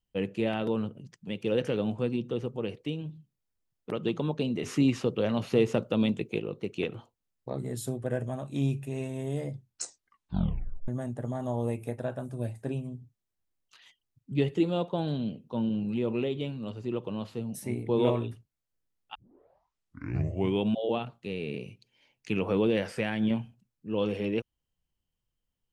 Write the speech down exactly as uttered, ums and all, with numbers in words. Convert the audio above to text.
A ver qué hago. no- Me quiero descargar un jueguito eso por Steam, pero estoy como que indeciso, todavía no sé exactamente qué es lo que quiero. Oye, súper, hermano. ¿Y qué, realmente, hermano, de qué tratan tus streams? Yo streameo con, con League of Legends, no sé si lo conoces, un, un Sí, juego, LOL. un juego MOBA que, que lo juego desde hace años. Lo dejé de